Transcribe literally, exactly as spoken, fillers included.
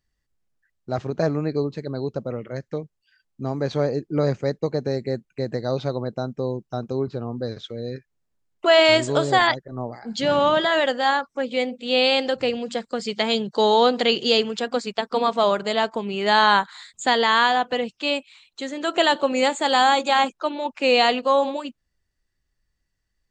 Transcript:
La fruta es el único dulce que me gusta, pero el resto, no, hombre, eso es los efectos que te, que, que te causa comer tanto, tanto dulce, no, hombre, eso es Pues, o algo de sea, verdad que no va. yo la verdad, pues yo entiendo que hay muchas cositas en contra y, y hay muchas cositas como a favor de la comida salada, pero es que yo siento que la comida salada ya es como que algo muy